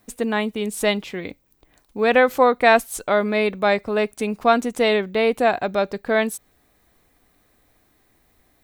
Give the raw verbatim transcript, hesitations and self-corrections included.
the nineteenth century. Weather forecasts are made by collecting quantitative data about the current